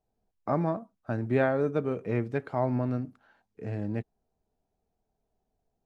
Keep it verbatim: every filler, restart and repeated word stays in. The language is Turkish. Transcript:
Ama hani bir yerde de böyle evde kalmanın e, ne